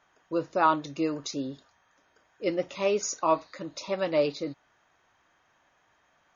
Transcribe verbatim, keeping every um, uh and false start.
were found guilty. In the case of contaminated